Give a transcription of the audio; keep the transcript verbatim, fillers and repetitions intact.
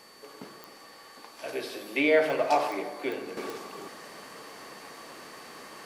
Dat is de leer van de afweerkunde.